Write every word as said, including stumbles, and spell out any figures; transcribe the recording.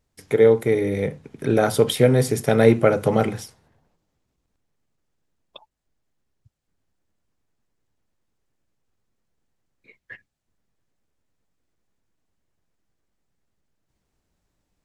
Creo que las opciones están ahí para tomarlas.